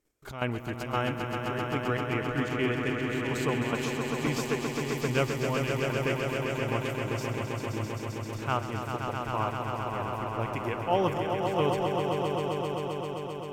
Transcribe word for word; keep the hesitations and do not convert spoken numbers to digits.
kind with your time. Greatly, greatly appreciate it. Thank you so, so much. Please stick with everyone, and thank you very much for listening to this Happy Pod. I'd like to get all of you close.